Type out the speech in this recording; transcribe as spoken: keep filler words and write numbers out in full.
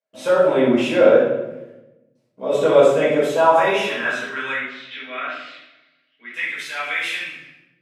Certainly we should. Most of us think of salvation as it relates to us. We think of salvation